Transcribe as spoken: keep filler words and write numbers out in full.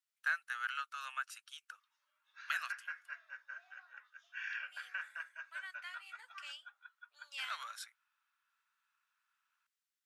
importante verlo todo más chiquito. Menos tiempo. Bueno, está bien, ok. Ya. No lo veo así.